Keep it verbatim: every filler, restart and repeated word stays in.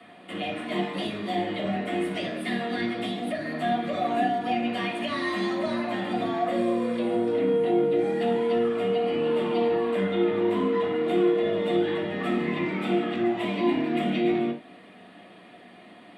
Get stuck in the door, spill someone beans on the floor. Oh, everybody's got a war buffalo.